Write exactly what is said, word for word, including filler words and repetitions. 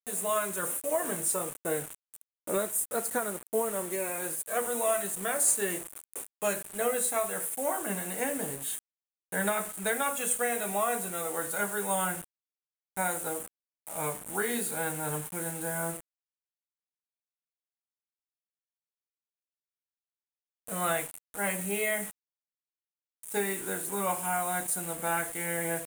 these lines are forming something. And that's, that's kind of the point I'm getting at, is every line is messy, but notice how they're forming an image. They're not, they're not just random lines, in other words. Every line has a, a reason that I'm putting down. And like right here, see, there's little highlights in the back area.